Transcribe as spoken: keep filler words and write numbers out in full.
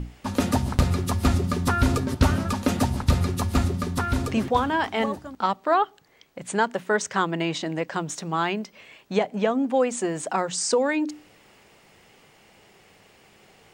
Tijuana and opera? It's not the first combination that comes to mind, yet young voices are soaring